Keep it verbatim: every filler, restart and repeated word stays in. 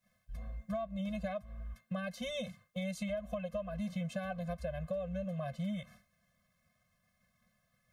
รอบนี้นะครับมาที่เอเชียคนเลยก็มาที่ทีมชาตินะครับจากนั้นก็เลื่อนลงมาที่